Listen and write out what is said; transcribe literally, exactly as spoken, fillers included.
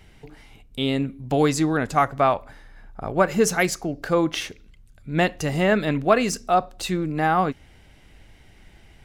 in Boise. We're going to talk about uh, what his high school coach meant to him and what he's up to now.